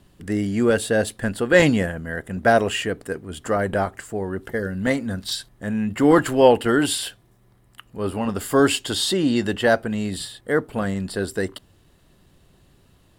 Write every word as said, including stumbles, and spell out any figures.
the U S S Pennsylvania, an American battleship that was dry docked for repair and maintenance. And George Walters was one of the first to see the Japanese airplanes as they